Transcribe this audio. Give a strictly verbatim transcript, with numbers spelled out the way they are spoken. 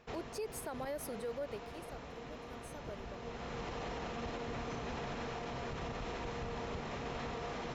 ଉଚିତ ସମୟ ସୁଯୋଗ ଦେଖି ଶତ୍ରୁକୁ ଧ୍ୱଂସ କରିବ।